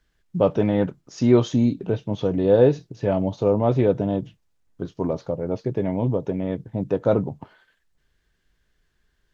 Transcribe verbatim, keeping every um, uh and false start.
Va a tener sí o sí responsabilidades, se va a mostrar más y va a tener, pues por las carreras que tenemos, va a tener gente a cargo.